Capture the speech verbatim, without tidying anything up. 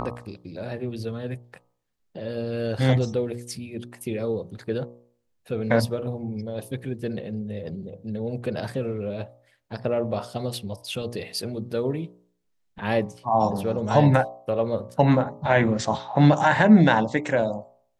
عندك الاهلي والزمالك آه، مم. خدوا الدوري كتير كتير قوي قبل كده. حلو. فبالنسبه لهم فكره ان ان ان إن ممكن اخر اخر اربع خمس ماتشات يحسموا الدوري عادي، بالنسبه اه لهم هم عادي طالما. هم ايوه صح، هم اهم على فكره